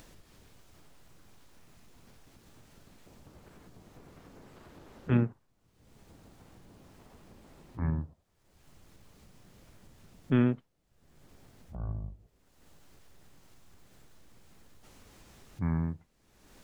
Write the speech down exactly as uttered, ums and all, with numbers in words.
مم. مم. مم. مم.